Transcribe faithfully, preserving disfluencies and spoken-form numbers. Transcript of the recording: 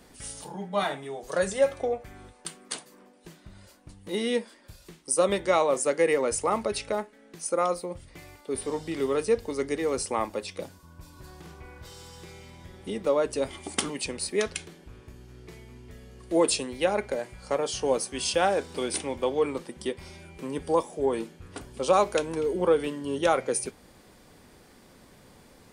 Врубаем его в розетку. И замигала, загорелась лампочка сразу. То есть врубили в розетку, загорелась лампочка. И давайте включим свет. Очень ярко, хорошо освещает, то есть ну довольно-таки неплохой. Жалко уровень яркости.